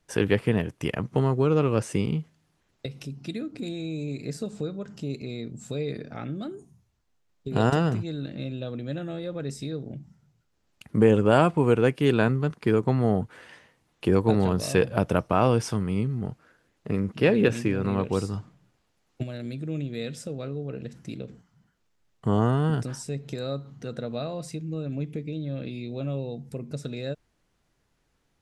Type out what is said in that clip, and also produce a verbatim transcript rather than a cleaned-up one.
Es el viaje en el tiempo, me acuerdo, algo así. Es que creo que eso fue porque eh, fue Ant-Man. Y cachaste Ah, que en, en la primera no había aparecido, po. ¿verdad? Pues verdad que el Ant-Man quedó como, quedó como ence- Atrapado atrapado, eso mismo. ¿En qué en el había sido? No me microuniverso. acuerdo. Como en el microuniverso o algo por el estilo. Ah, Entonces quedó atrapado siendo de muy pequeño y bueno, por casualidad